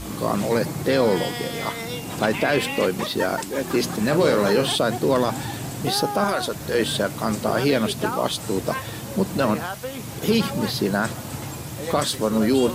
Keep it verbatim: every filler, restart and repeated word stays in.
jotka ole teologeja tai täystoimisia. Tietysti ne voi olla jossain tuolla missä tahansa töissä ja kantaa hienosti vastuuta, mutta ne on ihmisinä kasvanut juuri